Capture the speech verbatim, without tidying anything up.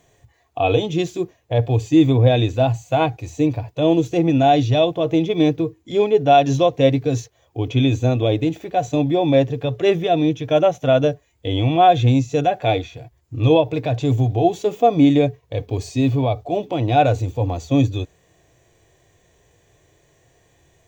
Além disso, é possível realizar saques sem cartão nos terminais de autoatendimento e unidades lotéricas, utilizando a identificação biométrica previamente cadastrada em uma agência da Caixa. No aplicativo Bolsa Família, é possível acompanhar as informações do